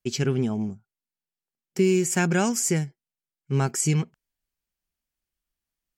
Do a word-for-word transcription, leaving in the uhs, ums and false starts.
вечер в нем. «Ты собрался?» Максим